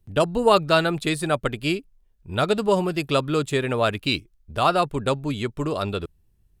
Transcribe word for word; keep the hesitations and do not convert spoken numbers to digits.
డబ్బు వాగ్దానం చేసినప్పటికీ, నగదు బహుమతి క్లబ్లో చేరిన వారికి దాదాపు డబ్బు ఎప్పుడూ అందదు.